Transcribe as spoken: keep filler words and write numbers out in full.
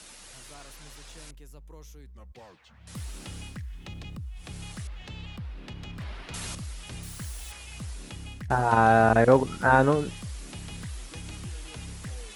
А зараз музиченки запрошують на парті. Ah, yo, ah, no.